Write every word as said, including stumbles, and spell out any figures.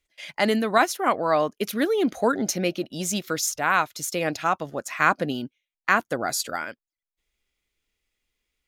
And in the restaurant world, it's really important to make it easy for staff to stay on top of what's happening at the restaurant.